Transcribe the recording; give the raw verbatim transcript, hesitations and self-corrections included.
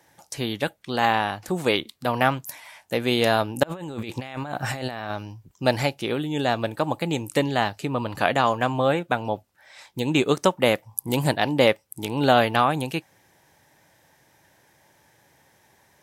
thì rất là thú vị đầu năm. Tại vì đối với người Việt Nam á, hay là mình hay kiểu như là mình có một cái niềm tin là khi mà mình khởi đầu năm mới bằng một những điều ước tốt đẹp, những hình ảnh đẹp, những lời nói, những cái